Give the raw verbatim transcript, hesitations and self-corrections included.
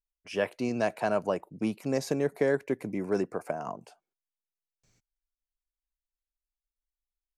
projecting that kind of like weakness in your character can be really profound.